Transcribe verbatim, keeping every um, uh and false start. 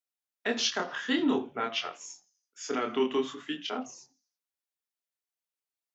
Eĉ Kaprino plaĉas, sed la doto sufiĉas?